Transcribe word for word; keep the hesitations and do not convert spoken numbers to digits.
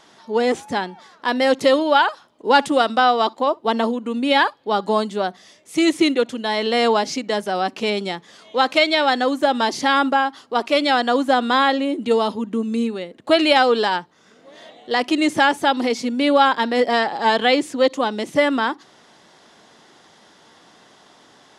Western. Ameteua watu ambao wako wanahudumia wagonjwa. Sisi ndio tunaelewa shida za Wakenya. Wakenya wanauza mashamba, Wakenya wanauza mali ndio wahudumiwe. Kweli au la? Lakini sasa mheshimiwa ame, uh, uh, rais wetu amesema